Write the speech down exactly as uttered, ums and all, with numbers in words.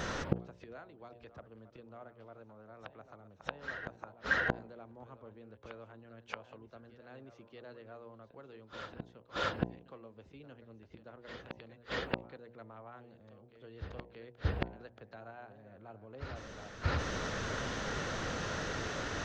Esta ciudad, al igual que está prometiendo ahora que va a remodelar la Plaza de la Merced, la Plaza de las Monjas, pues bien, después de dos años no ha hecho absolutamente nada y ni siquiera ha llegado a un acuerdo y a un consenso eh, con los vecinos y con distintas organizaciones que reclamaban eh, un proyecto que respetara eh, la arboleda de la